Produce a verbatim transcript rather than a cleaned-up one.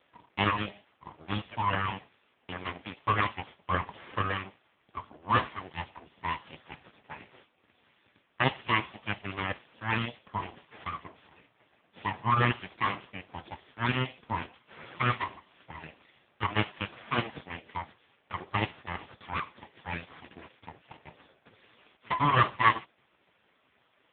very literal and a different perspective of wrestling as compared to the space. That's basically the three point seven. So really the dance equals a three point seven point that makes it centimeters and baseline to twenty-three significant seconds. So all of that